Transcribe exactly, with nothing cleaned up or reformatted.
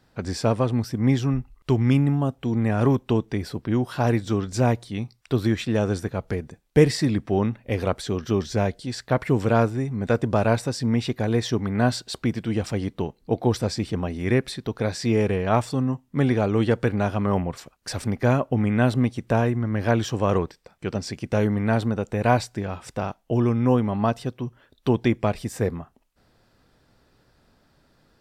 Χατζησάβας μου θυμίζουν το μήνυμα του νεαρού τότε ηθοποιού Χάρη Τζορτζάκη το δύο χιλιάδες δεκαπέντε. Πέρσι λοιπόν, έγραψε ο Τζορτζάκης, κάποιο βράδυ μετά την παράσταση με είχε καλέσει ο Μινάς σπίτι του για φαγητό. Ο Κώστας είχε μαγειρέψει, το κρασί έρεε άφθονο, με λίγα λόγια περνάγαμε όμορφα. Ξαφνικά ο Μινάς με κοιτάει με μεγάλη σοβαρότητα. Και όταν σε κοιτάει ο Μινάς με τα τεράστια αυτά όλο νόημα μάτια του, τότε υπάρχει θέμα.